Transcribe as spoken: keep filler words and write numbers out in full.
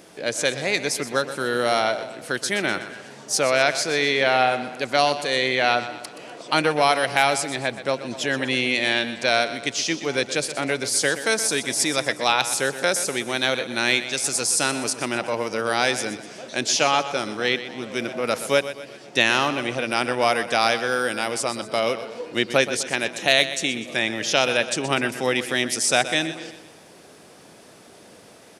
I said, hey, this would work for, uh, for tuna. So I actually uh, developed a uh, underwater housing I had built in Germany, and uh, we could shoot with it just under the surface, so you could see like a glass surface. So we went out at night, just as the sun was coming up over the horizon, and shot them right about a foot down, and we had an underwater diver, and I was on the boat. We played this kind of tag team thing. We shot it at two hundred forty frames a second.